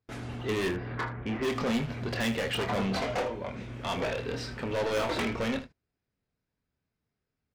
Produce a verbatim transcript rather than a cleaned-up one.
is easy to clean. The tank actually comes, oh, I'm, I'm bad at this, comes all the way off so you can clean it.